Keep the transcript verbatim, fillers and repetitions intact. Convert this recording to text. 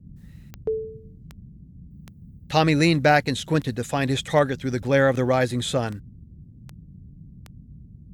Tommy leaned back and squinted to find his target through the glare of the rising sun.